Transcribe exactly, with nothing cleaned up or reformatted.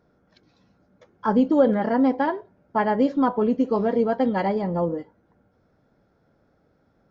Adituen erranetan, paradigma politiko berri baten garaian gaude.